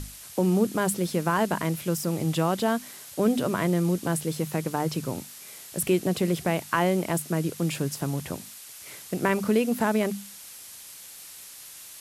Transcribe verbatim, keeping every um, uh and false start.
um mutmaßliche Wahlbeeinflussung in Georgia und um eine mutmaßliche Vergewaltigung. Es gilt natürlich bei allen erstmal die Unschuldsvermutung. Mit meinem Kollegen Fabian